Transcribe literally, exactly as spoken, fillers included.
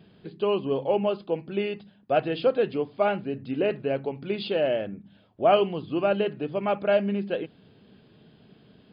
Stores were almost complete, but a shortage of funds had delayed their completion. While Muzuva led the former Prime Minister